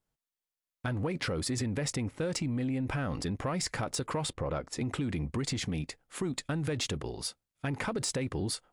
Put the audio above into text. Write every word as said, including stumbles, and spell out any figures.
And Waitrose is investing thirty million pounds in price cuts across products including British meat, fruit and vegetables, and cupboard staples,